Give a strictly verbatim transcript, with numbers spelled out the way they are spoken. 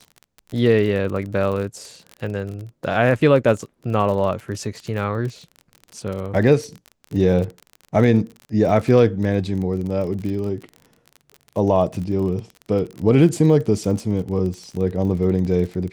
Yeah, yeah, like ballots, and then I feel like that's not a lot for sixteen hours. So I guess, yeah. I mean, yeah, I feel like managing more than that would be like a lot to deal with. But what did it seem like the sentiment was like on the voting day for the